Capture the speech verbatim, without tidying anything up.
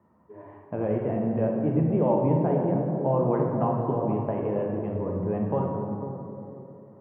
Right. And uh, is it the obvious idea, or what is not so obvious idea that we can go into? And for